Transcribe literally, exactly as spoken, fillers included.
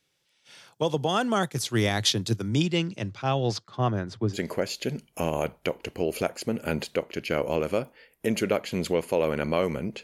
Well, the bond market's reaction to the meeting and Powell's comments was... In question are Doctor Paul Flaxman and Doctor Joe Oliver. Introductions will follow in a moment.